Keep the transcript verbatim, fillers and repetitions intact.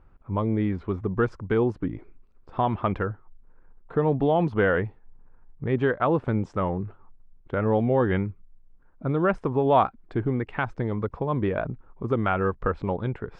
Among these was the brisk Bilsby, Tom Hunter, Colonel Blomsberry, Major Elphinstone, General Morgan, and the rest of the lot to whom the casting of the Columbiad was a matter of personal interest.